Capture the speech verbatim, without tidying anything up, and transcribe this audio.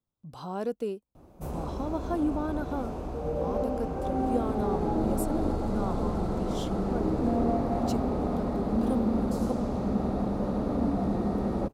भारते बहवः युवानः मादकद्रव्याणां व्यसनमग्नाः इति शृण्वन् चित्तदुःखम् अनुभवामि।